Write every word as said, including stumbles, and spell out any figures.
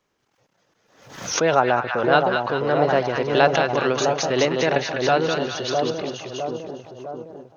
Fue galardonado con una medalla de plata por los excelentes resultados en los estudios.